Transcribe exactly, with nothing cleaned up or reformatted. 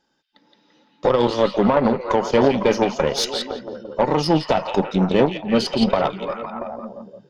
Però us recomano que el feu amb pèsol fresc. El resultat que obtindreu no és comparable.